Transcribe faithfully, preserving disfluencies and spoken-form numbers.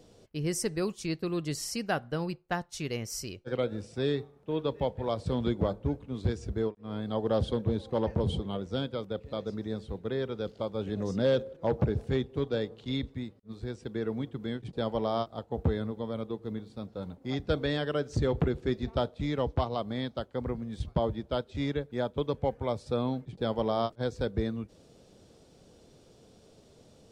e recebeu o título de cidadão itatirense. Agradecer toda a população do Iguatu que nos recebeu na inauguração de uma escola profissionalizante, a deputada Miriam Sobreira, a deputada Gino Neto, ao prefeito, toda a equipe, nos receberam muito bem, eu estava lá acompanhando o governador Camilo Santana. E também agradecer ao prefeito de Itatira, ao parlamento, à Câmara Municipal de Itatira e a toda a população que estava lá recebendo.